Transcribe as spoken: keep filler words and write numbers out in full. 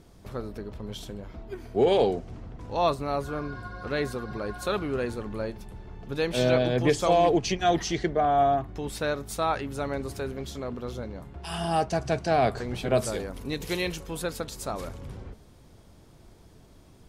Wchodzę do tego pomieszczenia. Wow! O, znalazłem Razor Blade. Co robił Razor Blade? Wydaje mi się, że upuszczał... Wiesz co, ucinał ci chyba... pół serca i w zamian dostaje zwiększone obrażenia. A, tak, tak, tak. Tak mi się wydaje. Nie, tylko nie wiem, czy pół serca, czy całe.